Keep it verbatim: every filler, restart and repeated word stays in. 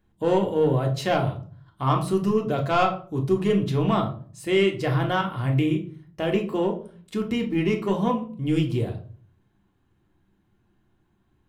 ᱚ ᱚ ᱟᱪᱪᱷᱟ, ᱟᱢ ᱥᱩᱫᱷᱩ ᱫᱟᱠᱟ ᱩᱛᱩ ᱜᱮᱢ ᱡᱚᱢᱟ ᱥᱮ ᱡᱟᱦᱟᱱᱟᱜ ᱦᱟᱺᱰᱤ ᱛᱟᱲᱤ ᱠᱚ ᱪᱩᱴᱤ ᱵᱤᱲᱤ ᱠᱚᱦᱚᱸᱢ ᱧᱩᱭ ᱜᱮᱭᱟ?